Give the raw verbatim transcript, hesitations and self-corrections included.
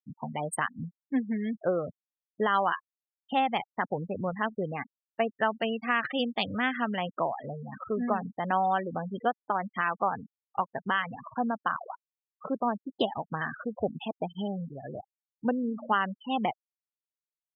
ของไดสันเออเราอ่ะแค่แบบสระผมเสร็จบนผ้าผืนเนี่ยไปเราไปทาครีมแต่งหน้าทำอะไรก่อนอะไรเงี้ยคือก่อนจะนอนหรือบางทีก็ตอนเช้าก่อนออกจากบ้านเนี่ยค่อยมาเป่าอ่ะคือตอนที่แกะออกมาคือผมแทบจะแห้งเดียวเลยมันมีความแค่แบบ